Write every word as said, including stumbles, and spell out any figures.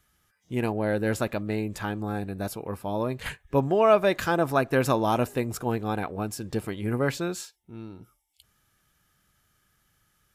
you know, where there's like a main timeline and that's what we're following, but more of a kind of like there's a lot of things going on at once in different universes. Mm.